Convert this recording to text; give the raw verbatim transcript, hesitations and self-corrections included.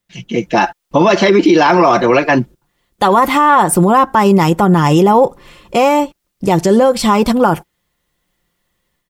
เกะกะผมว่าใช้วิธีล้างหลอดเอาแล้วกันแต่ว่าถ้าสมมติว่าไปไหนต่อไหนแล้วเอ๊ะอยากจะเลิกใช้ทั้งหลอด